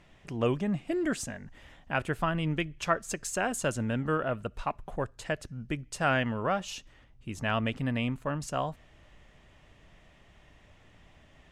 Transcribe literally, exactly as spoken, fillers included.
Logan Henderson. After finding big chart success as a member of the pop quartet Big Time Rush, he's now making a name for himself